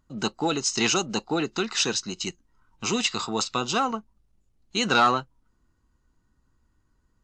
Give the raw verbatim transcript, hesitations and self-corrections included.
да колет, стрижет да колет, только шерсть летит. Жучка хвост поджала и драла.